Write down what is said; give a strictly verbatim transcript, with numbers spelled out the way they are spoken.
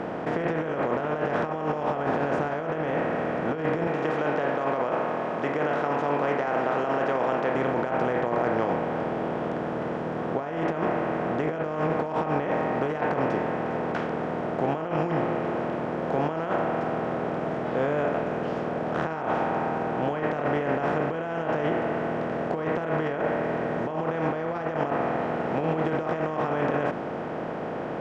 féetewee la ko dana la ca xamal noo xamante ne saa yoo demee looy gën di jëflante ak donga ba di gën a xam fa nga koy jaar ndax lam la ca waxoon te diir bu gàtt lay toog ak ñoom waaye itam di nga doon koo xam ne du yàkkamti ku mën a muñ ku mën a xaar mooy tarbiya ndax bëraana tey koy tarbiya ba mu dem bay waaj a mat mu mujj doxe noo xamante ne